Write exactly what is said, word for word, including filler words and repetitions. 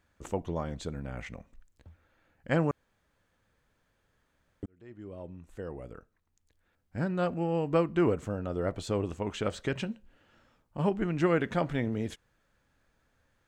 Folk Alliance International. And with their debut album, Fairweather. And that will about do it for another episode of the Folk Chef's Kitchen. I hope you've enjoyed accompanying me